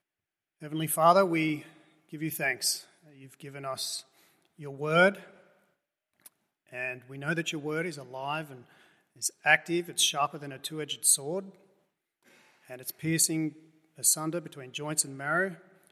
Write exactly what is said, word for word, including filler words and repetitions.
Heavenly Father, we give you thanks that you've given us your word, and we know that your word is alive and is active. It's sharper than a two-edged sword, and it's piercing asunder between joints and marrow.